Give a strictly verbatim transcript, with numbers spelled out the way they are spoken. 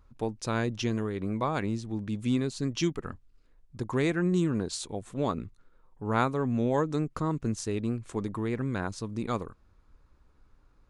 voltaic-generating bodies will be Venus and Jupiter, the greater nearness of one, rather more than compensating for the greater mass of the other.